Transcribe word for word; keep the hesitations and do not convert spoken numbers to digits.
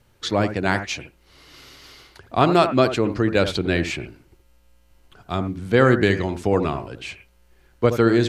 looks like in action. I'm not much on predestination. I'm very big on foreknowledge. But there is